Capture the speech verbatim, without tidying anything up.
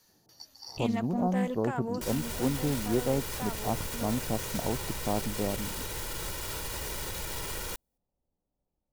En Von la nun punta an del sollte cabo die se Endrunde punta del jeweils mit cabo acht Mannschaften ausgetragen werden.